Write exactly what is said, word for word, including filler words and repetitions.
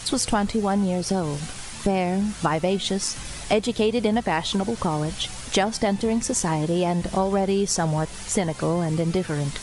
was twenty-one years old, fair, vivacious, educated in a fashionable college, just entering society and already somewhat cynical and indifferent.